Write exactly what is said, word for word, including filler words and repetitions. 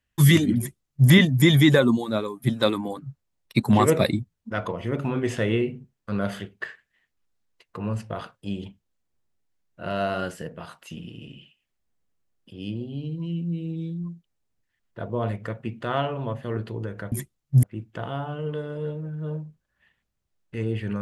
Ville, ville, ville, ville dans le monde alors. Ville dans le monde. Qui Je commence vais, par I. d'accord, je vais quand même essayer en Afrique. Tu commences par I. Euh, c'est parti. I. D'abord les capitales. On va faire le tour des capitales. Et je n'en